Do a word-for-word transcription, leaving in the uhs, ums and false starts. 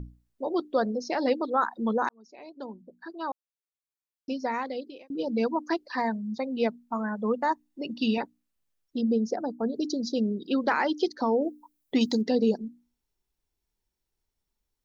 Mỗi một tuần tôi sẽ lấy một loại một loại và sẽ đổi khác nhau. Cái giá đấy thì em biết là nếu mà khách hàng doanh nghiệp hoặc là đối tác định kỳ á, thì mình sẽ phải có những cái chương trình ưu đãi chiết khấu tùy từng thời điểm.